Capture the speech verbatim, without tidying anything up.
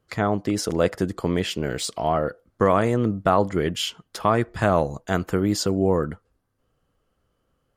County's elected commissioners are Brian Baldridge, Ty Pell, and Theresa Ward.